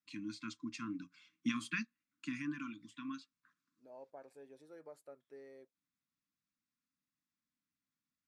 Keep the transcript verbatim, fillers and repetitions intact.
que uno está escuchando. ¿Y a usted qué género le gusta más? No, parce, yo sí soy bastante